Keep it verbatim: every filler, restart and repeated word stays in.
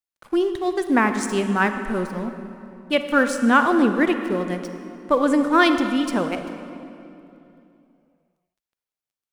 Queen told His Majesty of my proposal. He at first not only ridiculed it, but was inclined to veto it.